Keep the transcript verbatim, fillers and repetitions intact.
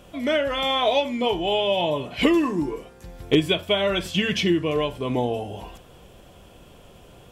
Mirror on the wall, who is the fairest YouTuber of them all?